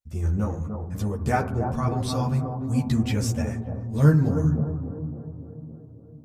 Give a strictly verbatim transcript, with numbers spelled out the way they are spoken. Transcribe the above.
the unknown, and through adaptable problem solving, we do just that. Learn more